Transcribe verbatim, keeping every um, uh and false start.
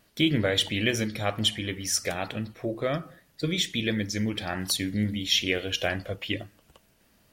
Gegenbeispiele sind Kartenspiele wie Skat und Poker sowie Spiele mit simultanen Zügen wie Schere-Stein-Papier.